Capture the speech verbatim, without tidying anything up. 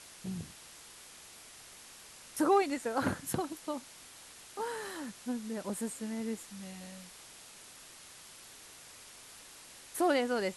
うん。すごいんですよ。そうそう。なんで、おすすめですね。そうです、そうです。